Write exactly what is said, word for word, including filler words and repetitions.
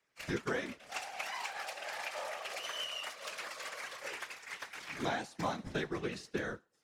Hit rate. Last month they released their